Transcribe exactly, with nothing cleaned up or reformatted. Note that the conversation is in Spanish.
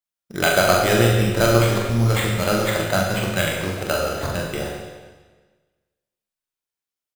La capacidad de filtrar los estímulos separados alcanza su plenitud de la adolescencia.